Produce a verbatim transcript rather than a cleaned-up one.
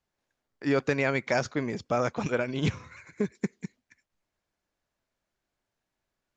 Yo tenía mi casco y mi espada cuando era niño.